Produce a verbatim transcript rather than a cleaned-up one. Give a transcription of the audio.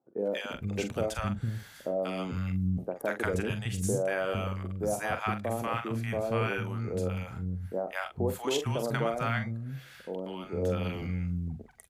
Der ein Sprinter, ähm, da kannte der nichts, der sehr hart gefahren auf jeden Fall und äh, ja, furchtlos kann man sagen. Und ähm,